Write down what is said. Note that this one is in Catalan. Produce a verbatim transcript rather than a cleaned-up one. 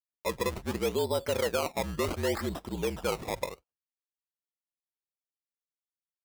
El transbordador va carregar amb dos nous instruments del mapa.